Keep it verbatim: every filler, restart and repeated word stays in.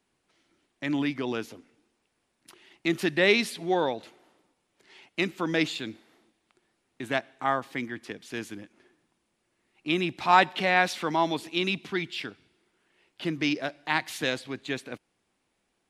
and legalism. In today's world, information is at our fingertips, isn't it? Any podcast from almost any preacher can be accessed with just a